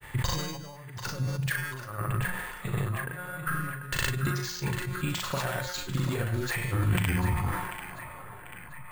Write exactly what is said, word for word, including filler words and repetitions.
He played on and turned around, and distinct in each class, but yet was handling.